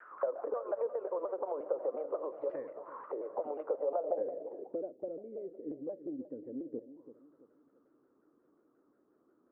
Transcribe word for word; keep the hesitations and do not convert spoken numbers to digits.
Pero la gente le conoce como distanciamiento social, sí. eh, comunicacionalmente. Para, para mí es, es más que un distanciamiento.